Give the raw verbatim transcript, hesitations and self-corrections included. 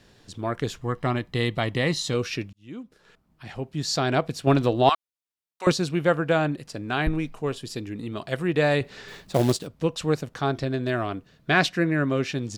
As Marcus worked on it day by day, so should you. I hope you sign up. It's one of the longest courses we've ever done. It's a nine-week course. We send you an email every day. It's almost a book's worth of content in there on mastering your emotions,